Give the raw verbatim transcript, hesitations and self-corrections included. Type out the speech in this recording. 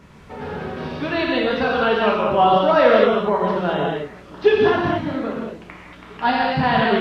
Good evening. Let's have a nice round of applause for all your other performers tonight. Two times, everybody. I have had